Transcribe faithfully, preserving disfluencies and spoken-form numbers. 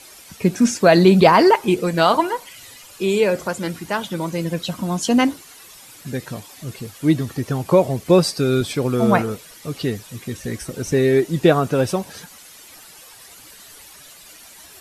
que tout soit légal et aux normes. Et euh, trois semaines plus tard, je demandais une rupture conventionnelle. D'accord, ok. Oui, donc tu étais encore en poste euh, sur le... Ouais. le... Ok, ok, c'est, extra... c'est hyper intéressant.